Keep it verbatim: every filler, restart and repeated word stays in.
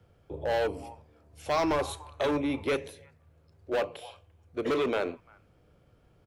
of farmers only get what the middleman